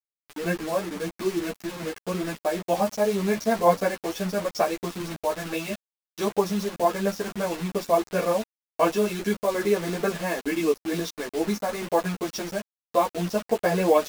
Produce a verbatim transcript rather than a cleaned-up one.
Unit one, unit to, unit three, unit four, unit five, बहुत सारे units हैं, बहुत सारे क्वेश्चन हैं, बट सारे क्वेश्चन इंपॉर्टेंट नहीं है। जो क्वेश्चन इंपॉर्टेंट है सिर्फ मैं उन्हीं को सॉल्व कर रहा हूँ, और जो यूट्यूब पर ऑलरेडी अवेलेबल है वीडियो प्लेलिस्ट में वो भी सारे इंपॉर्टेंट क्वेश्चन हैं, तो आप उन सबको पहले वॉच